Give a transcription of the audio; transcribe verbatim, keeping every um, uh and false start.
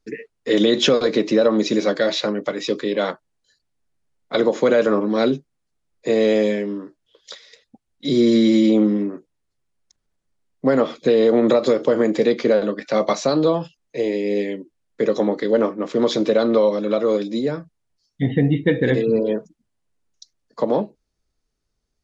El hecho de que tiraron misiles acá ya me pareció que era algo fuera de lo normal. Eh, y bueno, de un rato después me enteré que era lo que estaba pasando, eh, pero como que bueno, nos fuimos enterando a lo largo del día. Encendiste el teléfono. Eh, ¿Cómo?